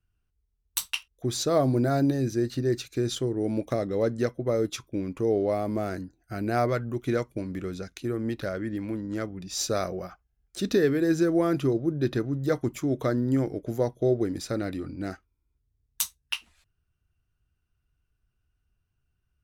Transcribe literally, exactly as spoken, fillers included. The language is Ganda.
Ku ssaawa munaana ez'ekiro ekikeesa olw'omukaaga wajja kubaayo kikunto ow'amaanyi anaaba addukira ku mbiro za kilomita abiri mu nnya buli ssaawa. Kiteeberezebwa nti obudde tebujja kukyuka nnyo okuva ku obwo emisana lyonna.